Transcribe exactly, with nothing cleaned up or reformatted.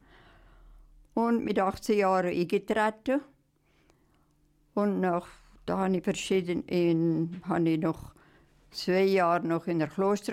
Und mit achtzehn Jahren eingetreten. Und nach, da habe ich, verschieden in, habe ich noch zwei Jahre noch in der Kloster